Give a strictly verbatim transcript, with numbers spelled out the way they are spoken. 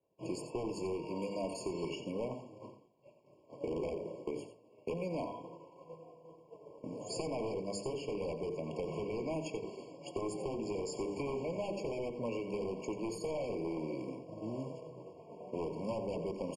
используя имена Всевышнего, то есть имена. Все, наверное, слышали об этом так или иначе, что, используя святые имена, человек может делать чудеса, и вот, много об этом